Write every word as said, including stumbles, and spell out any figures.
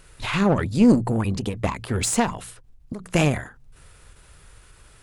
How are you going to get back yourself? Look there.